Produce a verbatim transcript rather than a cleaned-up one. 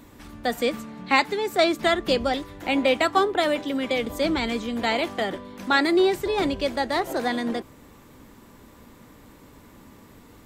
तसेच Hathway सईस्टार cable and Datacom private लिमिटेडचे managing director माननीय श्री अनिकेतदादा सदानंद